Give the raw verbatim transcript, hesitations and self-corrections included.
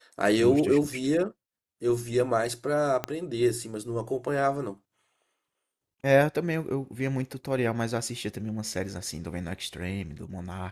Aí eu, Justo, eu justo. via, eu via mais pra aprender, assim, mas não acompanhava, não. É, eu também eu, eu via muito tutorial, mas eu assistia também umas séries assim, do Venom Extreme, do Monarch.